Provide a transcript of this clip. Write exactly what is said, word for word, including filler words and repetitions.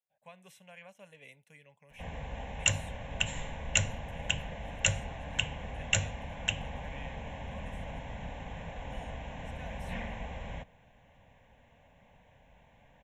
Quando sono arrivato all'evento io non conoscevo